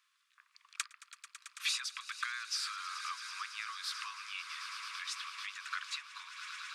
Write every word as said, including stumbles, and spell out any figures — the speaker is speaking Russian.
Все спотыкаются об манеру исполнения. То есть вот видят картинку,